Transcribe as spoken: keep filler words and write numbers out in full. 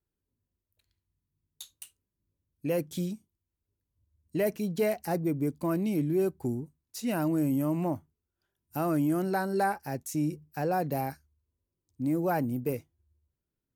Lẹ́kí. Lẹ́kí jẹ́ agbègbè kan ní ìlú Èkó tí àwọn èèyàn mọ̀. Àwọn èèyàn ńláńlá àti aládàáni wà níbẹ̀.